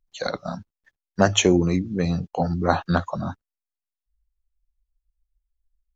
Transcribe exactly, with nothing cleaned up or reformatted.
کردم من چگونگی به این قوم رحم نکنم.